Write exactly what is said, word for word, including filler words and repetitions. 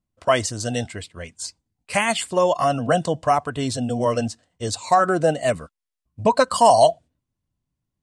prices and interest rates. Cash flow on rental properties in New Orleans is harder than ever. Book a call